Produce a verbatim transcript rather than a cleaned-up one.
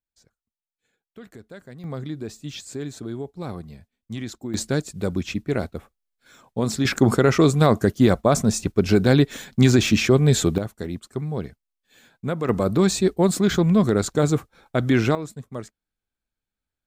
Только так они могли достичь цели своего плавания, не рискуя стать добычей пиратов. Он слишком хорошо знал, какие опасности поджидали незащищенные суда в Карибском море. На Барбадосе он слышал много рассказов о безжалостных морских